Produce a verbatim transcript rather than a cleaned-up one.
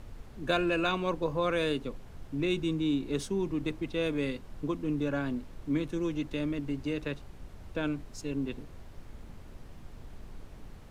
galle laamorgo hoorejo leydi ndi e suudu députéɓe goɗɗodirani métre uji temedde jeetati tan serndirde